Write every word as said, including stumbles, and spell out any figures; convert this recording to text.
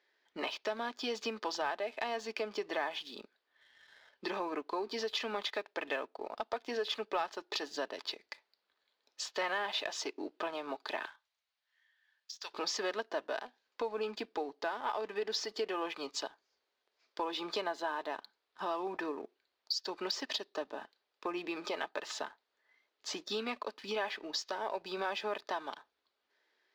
Nechtama ti jezdím po zádech a jazykem tě dráždím. Druhou rukou ti začnu mačkat prdelku a pak ti začnu plácat přes zadeček. Stenáš asi úplně mokrá. Stopnu si vedle tebe, povolím ti pouta a odvedu si tě do ložnice. Položím tě na záda, hlavou dolů. Stoupnu si před tebe, políbím tě na prsa. Cítím, jak otvíráš ústa a objímáš ho rtama.